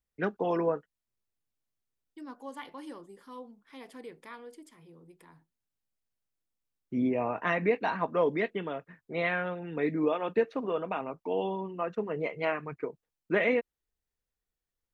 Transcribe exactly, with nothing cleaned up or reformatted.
Lớp cô luôn. Nhưng mà cô dạy có hiểu gì không? Hay là cho điểm cao thôi chứ chả hiểu gì cả? Thì ờ, ai biết, đã học đâu biết, nhưng mà nghe mấy đứa nó tiếp xúc rồi nó bảo là cô nói chung là nhẹ nhàng mà kiểu dễ